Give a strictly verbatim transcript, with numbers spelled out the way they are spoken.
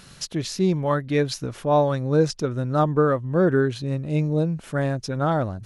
Mister Seymour gives the following list of the number of murders in England, France, and Ireland.